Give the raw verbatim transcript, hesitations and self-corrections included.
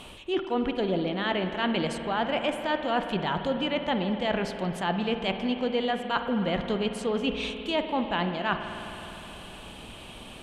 Il compito di allenare entrambe le squadre è stato affidato direttamente al responsabile tecnico della S B A, Umberto Vezzosi, che accompagnerà